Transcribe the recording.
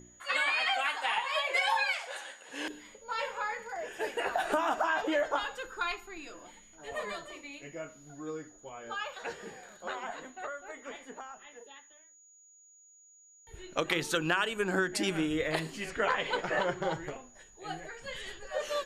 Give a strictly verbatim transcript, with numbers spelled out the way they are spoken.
No, I thought that. I knew it! My heart hurts right now. You're about to cry for you. Oh, it's a real T V. It got really quiet. My heart. Perfectly dropped it. Okay, so not even her T V, and she's crying. Well, at first I did that.